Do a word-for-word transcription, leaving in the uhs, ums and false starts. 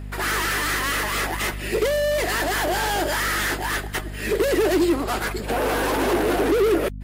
哎呀妈呀！